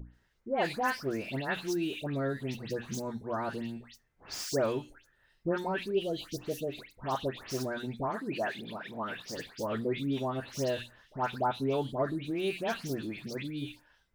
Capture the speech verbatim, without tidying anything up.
Yeah, exactly. And as we emerge into this more broadened scope, there might be like specific topics to learning Barbie that you might want us to explore. Maybe you want us to talk about the old Barbie V H S movies. Maybe